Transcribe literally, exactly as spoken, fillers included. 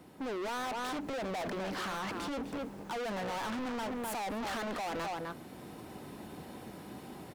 หนูว่าพี่เปลี่ยนแบบดีไหมคะที่เอาอย่างน้อยเอาให้มันมาซ้อมทันก่อนนะ